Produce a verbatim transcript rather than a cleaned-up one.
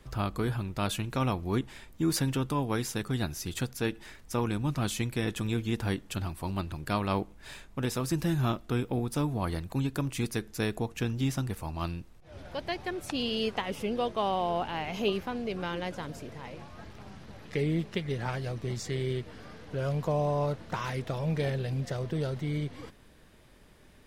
他舉行大選交流會，邀請咗多位社區人士出席，就聯邦大選嘅重要議題進行訪問同交流。我哋首先聽下對澳洲華人公益金主席謝國俊醫生嘅訪問。覺得今次大選嗰個誒氣氛點樣呢？暫時睇幾激烈下，尤其是兩個大黨嘅領袖都有啲